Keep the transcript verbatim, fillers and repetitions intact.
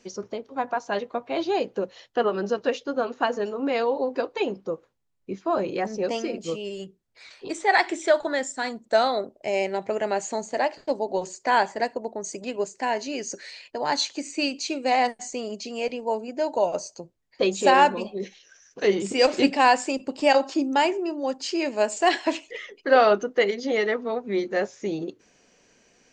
o tempo vai passar de qualquer jeito. Pelo menos eu tô estudando, fazendo o meu, o que eu tento. E foi, e assim eu sigo. Entendi. E será que se eu começar, então, é, na programação, será que eu vou gostar? Será que eu vou conseguir gostar disso? Eu acho que se tiver, assim, dinheiro envolvido, eu gosto, Tem dinheiro sabe? envolvido. Se Sim. eu ficar assim, porque é o que mais me motiva, sabe? Pronto, tem dinheiro envolvido, assim.